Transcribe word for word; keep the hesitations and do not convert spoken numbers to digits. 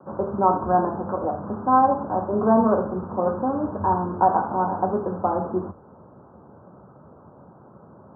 It's not grammatical exercise. I think grammar is important, and I, I, I would advise you